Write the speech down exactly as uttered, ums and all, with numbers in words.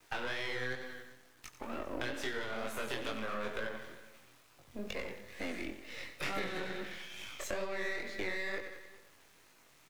And there. Well, that's your uh, that's your thumbnail right there. Okay, maybe. Um, so we're here